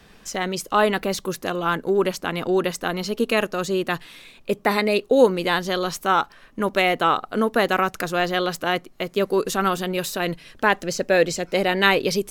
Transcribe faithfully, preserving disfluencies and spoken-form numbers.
Se, mistä aina keskustellaan uudestaan ja uudestaan, ja sekin kertoo siitä, että tähän ei ole mitään sellaista nopeata, nopeata ratkaisua ja sellaista, että, että joku sanoo sen jossain päättävissä pöydissä, että tehdään näin, ja sitten